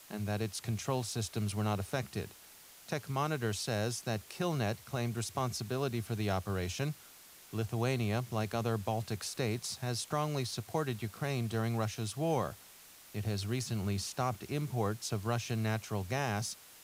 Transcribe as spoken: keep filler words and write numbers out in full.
and that its control systems were not affected. TechMonitor says that Killnet claimed responsibility for the operation. Lithuania, like other Baltic states, has strongly supported Ukraine during Russia's war. It has recently stopped imports of Russian natural gas